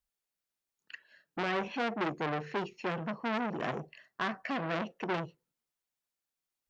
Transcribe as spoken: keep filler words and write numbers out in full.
Mae hefyd yn effeithio ar fy hwyliau ac ar fy egni.